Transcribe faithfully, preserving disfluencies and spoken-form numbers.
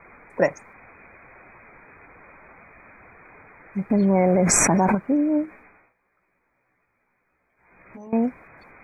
Tres. Déjenme les agarro aquí. Y